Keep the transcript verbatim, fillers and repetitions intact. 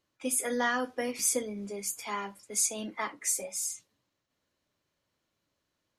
This allowed both cylinders to have the same axis.